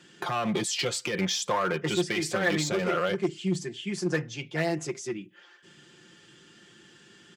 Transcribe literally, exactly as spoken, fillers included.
com is just getting started, just, just based on you I mean, saying that, right? Look at Houston. Houston's a gigantic city.